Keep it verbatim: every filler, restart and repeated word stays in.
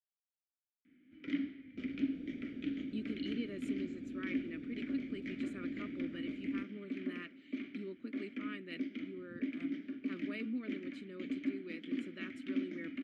You can eat it as soon as it's ripe, you know, pretty quickly if you just have a couple, but if you have more than that, you will quickly find that you are, um, have way more than what you know what to do with, and so that's really where